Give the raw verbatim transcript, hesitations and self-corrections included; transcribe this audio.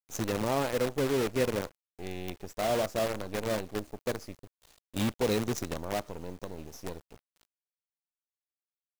se llamaba, era un juego de guerra eh, que estaba basado en la guerra del Golfo Pérsico y por ende se llamaba Tormenta en el Desierto.